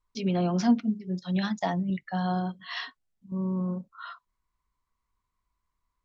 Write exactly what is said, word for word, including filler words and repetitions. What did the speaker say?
편집이나 영상 편집은 전혀 하지 않으니까 어